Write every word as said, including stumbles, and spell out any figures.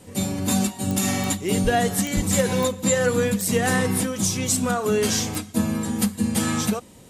И дайте деду первый взять, учись, малыш.